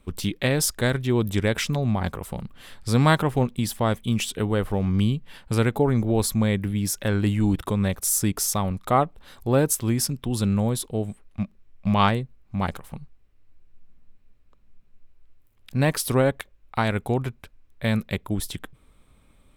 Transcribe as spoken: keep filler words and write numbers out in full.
T S Cardio Directional Microphone. The microphone is five inches away from me. The recording was made with a Lewitt Connect six sound card. Let's listen to the noise of my microphone. Next track, I recorded an acoustic